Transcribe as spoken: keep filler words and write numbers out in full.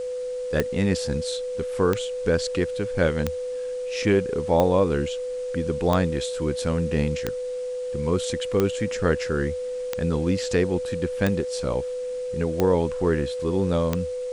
that innocence, the first best gift of heaven, should, of all others, be the blindest to its own danger, the most exposed to treachery, and the least able to defend itself in a world where it is little known,